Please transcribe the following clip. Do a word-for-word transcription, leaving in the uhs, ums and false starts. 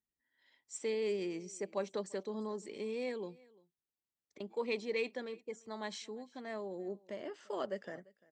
Você você pode torcer o tornozelo. Tem que correr direito também, porque senão machuca, né, o o pé é foda, cara.